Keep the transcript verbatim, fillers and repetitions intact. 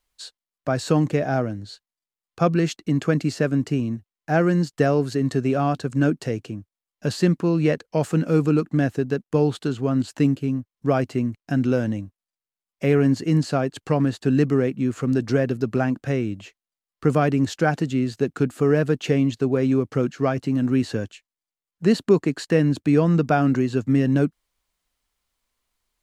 by Sonke Arons. Published in twenty seventeen, Arons delves into the art of note-taking, a simple yet often overlooked method that bolsters one's thinking, writing, and learning. Arons' insights promise to liberate you from the dread of the blank page, providing strategies that could forever change the way you approach writing and research. This book extends beyond the boundaries of mere note